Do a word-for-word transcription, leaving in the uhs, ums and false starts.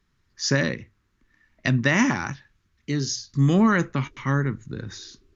say. And that is more at the heart of this